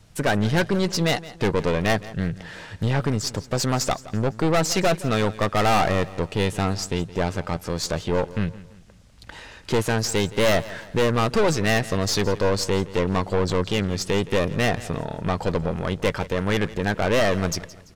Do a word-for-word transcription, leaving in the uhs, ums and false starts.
つがにひゃくにちめということでね、うん、にひゃくにち突破しました。僕はしがつのよっかから、えー、っと計算していて、朝活をした日を、うん、計算していて、で、まあ当時ね、その仕事をしていて、まあ工場勤務していてね、その、まあ子供もいて、家庭もいるって中で、まあ